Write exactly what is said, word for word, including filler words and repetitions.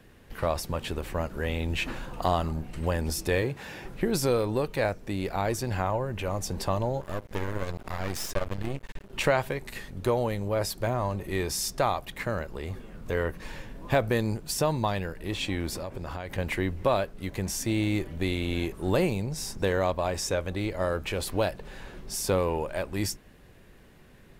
Across much of the Front Range on Wednesday. Here's a look at the Eisenhower Johnson Tunnel up there on I seventy. Traffic going westbound is stopped currently. There have been some minor issues up in the high country, but you can see the lanes there of I seventy are just wet. So at least